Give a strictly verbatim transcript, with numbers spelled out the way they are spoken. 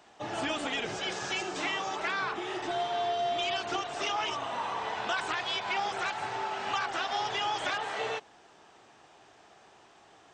強すぎる。失神 ケーオー か。見ると強い。まさに秒殺。またも秒殺。